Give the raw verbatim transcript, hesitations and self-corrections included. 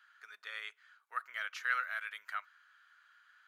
in the day working at a trailer editing company.